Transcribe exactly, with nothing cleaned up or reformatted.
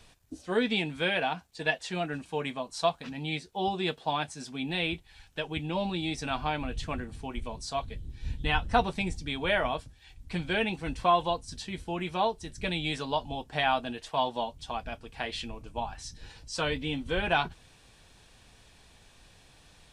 through the inverter to that two hundred forty volt socket and then use all the appliances we need that we normally use in our home on a two hundred forty volt socket. Now, a couple of things to be aware of. Converting from twelve volts to two hundred forty volts, it's going to use a lot more power than a twelve volt type application or device. So the inverter